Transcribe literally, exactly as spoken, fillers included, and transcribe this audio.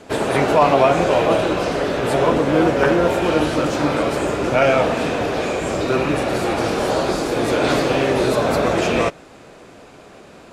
Vi kan få andre vejen over. Hvis jeg kommer med lidt andet, får den sådan en ja, ja. Det er